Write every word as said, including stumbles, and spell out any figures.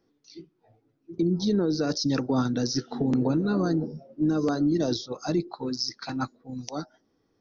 Imbyino za Kinyarwanda zikundwa na ba nyirazo ariko zikanakundwa